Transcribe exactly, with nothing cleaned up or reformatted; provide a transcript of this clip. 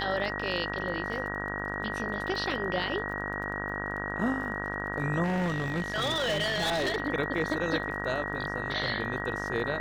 ahora que, que lo dices, ¿mencionaste Shanghái? Ah, no, no mencioné. No, ¿verdad? Shanghái. Creo que esa era la que estaba pensando también de tercera.